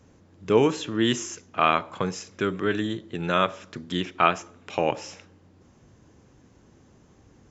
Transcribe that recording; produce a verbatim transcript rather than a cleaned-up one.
Those risks are considerable enough to give us pause.